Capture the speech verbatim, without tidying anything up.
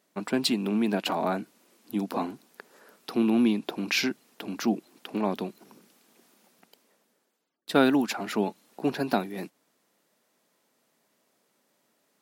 专尽农民的早安、牛棚，同农民同吃、同住、同劳动。教育路常说，共产党员